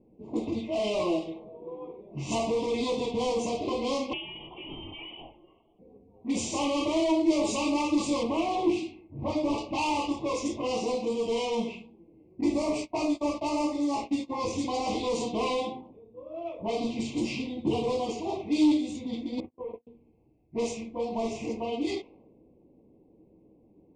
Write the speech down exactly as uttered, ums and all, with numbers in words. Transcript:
Sabedoria de Deus é tremenda. Está na mão, meus amados irmãos, foi dotado com esse presente de Deus. E Deus pode dotar alguém aqui com esse maravilhoso dom. Quando discutir problemas horríveis e difíceis, esse dom vai ser daí.